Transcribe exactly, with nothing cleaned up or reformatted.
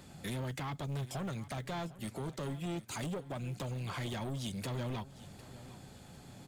呢一位嘉賓呢，可能大家如果對於體育運動係有研究有留